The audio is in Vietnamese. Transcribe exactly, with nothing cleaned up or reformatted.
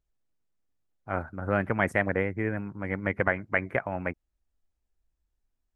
Ờ mà thôi cho mày xem cái đấy chứ mấy cái mấy cái bánh bánh kẹo mà mày